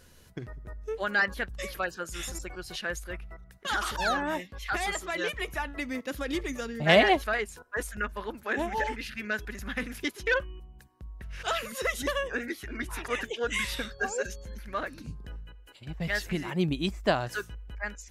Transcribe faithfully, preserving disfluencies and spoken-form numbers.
Oh nein, ich, hab, ich weiß, was es ist. Das ist der größte Scheißdreck. Ich hasse es. Äh, ich hasse hey, das ist mein Lieblingsanime. Das ist mein Lieblingsanime. Hä? Ja, ich weiß. Weißt du noch, warum weil du mich angeschrieben hast bei diesem einen Video? Und mich, mich zu Gott und Boden beschimpft, dass ich das nicht mag. Hey, welches Spiel Anime ist das? Also, ganz,